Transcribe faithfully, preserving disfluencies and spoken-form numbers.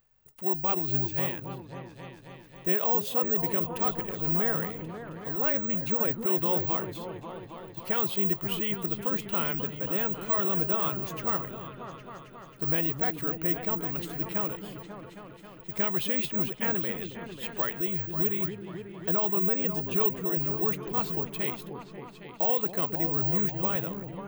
four bottles in his hand. They had all suddenly become talkative and merry. A lively joy filled all hearts. The Count seemed to perceive for the first time that Madame Carre Lamadon was charming. The manufacturer paid compliments to the Countess. The conversation was animated, sprightly, witty, and although many of the jokes were in the worst possible taste, all the company were amused by them.